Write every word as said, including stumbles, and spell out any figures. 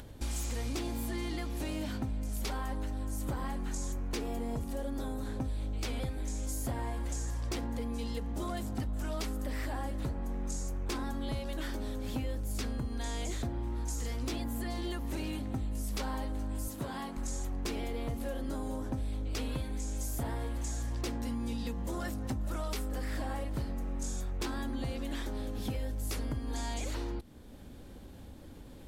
Страницы любви, свайп, свайп, переверну инсайд. Это не любовь, ты просто хайп. I'm leaving you tonight. Страницы любви, свайп, свайп, переверну инсайд. Это не любовь, ты просто хайп. I'm leaving you tonight.